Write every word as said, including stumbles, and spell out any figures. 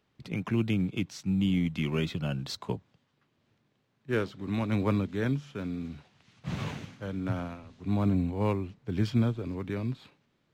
including its new duration and scope? Yes, good morning once again, and, and uh, good morning all the listeners and audience.